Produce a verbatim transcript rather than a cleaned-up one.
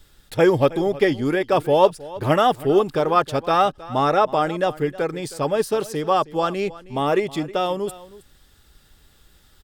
થયું હતું કે યુરેકા ફોર્બ્સ ઘણા ફોન કરવા છતાં મારા પાણીના ફિલ્ટરની સમયસર સેવા આપવાની મારી ચિંતાઓનું